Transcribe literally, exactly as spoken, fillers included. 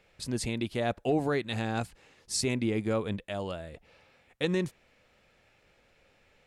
in this handicap, over eight and a half, San Diego and L A. And then